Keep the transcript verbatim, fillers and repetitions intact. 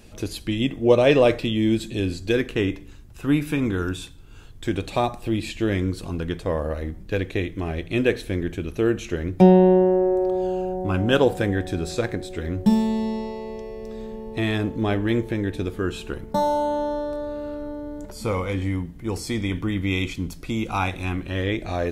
to speed. What I like to use is dedicate three fingers to the top three strings on the guitar. I dedicate my index finger to the third string, my middle finger to the second string, and my ring finger to the first string. So as you, you'll see the abbreviations P I M A, I